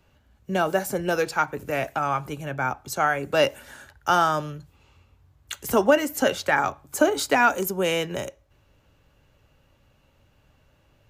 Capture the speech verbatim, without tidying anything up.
No, that's another topic that uh, I'm thinking about. Sorry. But um, so what is touched out? Touched out is when